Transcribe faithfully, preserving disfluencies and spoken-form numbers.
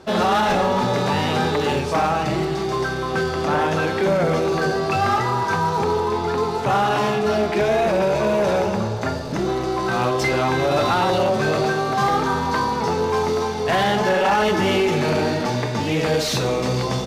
I only find, find a girl, find a girl, I'll tell her I love her, and that I need her, need her so.